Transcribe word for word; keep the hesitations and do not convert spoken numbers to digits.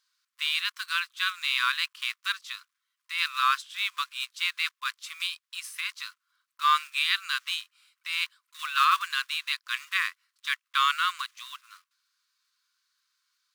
तीरथगढ़ झरने आह्ले खेतर च ते राश्ट्री बगीचे दे पच्छमी हिस्से च कांगेर नदी ते कोलाब नदी दे कंढै चट्टानां मजूद न।